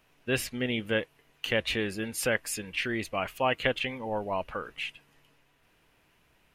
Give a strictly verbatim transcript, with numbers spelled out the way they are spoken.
This minivet catches insects in trees by flycatching or while perched.